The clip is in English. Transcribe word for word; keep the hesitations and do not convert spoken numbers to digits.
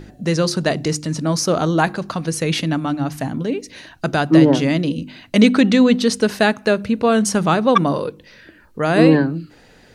There's also that distance and also a lack of conversation among our families about that yeah. journey. And it could do with just the fact that people are in survival mode, right? Yeah.